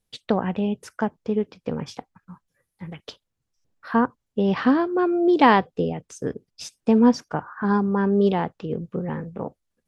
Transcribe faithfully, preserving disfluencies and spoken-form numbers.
人、あれ使ってるって言ってました。あのなんだっけ。は、えーハーマンミラーってやつ知ってますか？ハーマンミラーっていうブランド。